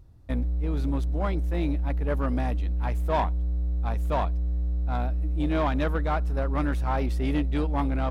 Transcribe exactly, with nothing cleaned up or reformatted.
And it was the most boring thing I could ever imagine. I thought, I thought. Uh, you know, I never got to that runner's high. You say you didn't do it long enough.